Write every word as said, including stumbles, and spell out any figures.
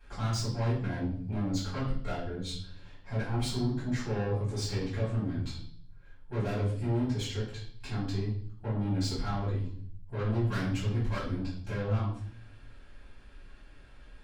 class of white men, known as carpetbaggers, had absolute control of the state government, or that of any district, county, or municipality, or any branch or department thereof.